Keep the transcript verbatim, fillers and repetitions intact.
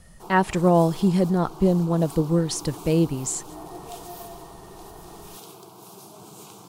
After all, he had not been one of the worst of babies.